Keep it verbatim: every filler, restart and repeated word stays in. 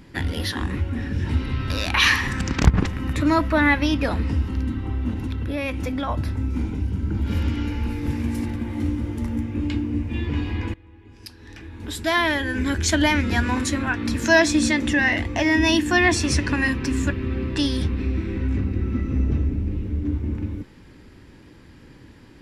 Liksom. Yeah. Tumma upp på den här videon. Jag är jätteglad. Så det är den högsta leveln jag någonsin varit. I förra season tror jag, eller nej, i förra season kom jag upp till fyrtio